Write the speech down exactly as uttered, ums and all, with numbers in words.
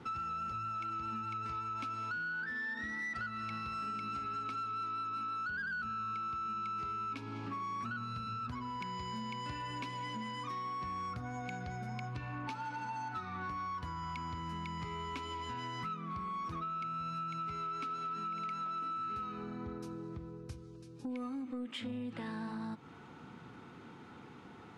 我不知道